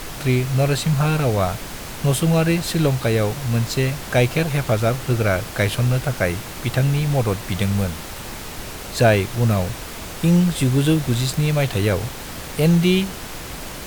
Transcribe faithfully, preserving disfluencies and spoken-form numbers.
श्री नरसिम्हा रावआ नसुंआरि श्रीलंकायाव मोनसे गाइखेर हेफाजाब होग्रा गायसननो थाखाय बिथांनि मदद बिदोंमोन, जाय उनाव इं जिगुजौ गुजिस्नि मायथाइयाव एन डी